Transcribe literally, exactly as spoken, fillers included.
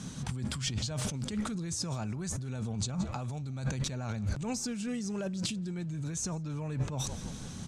Vous pouvez toucher. J'affronte quelques dresseurs à l'ouest de la Vandia avant de m'attaquer à l'arène. Dans ce jeu, ils ont l'habitude de mettre des dresseurs devant les portes.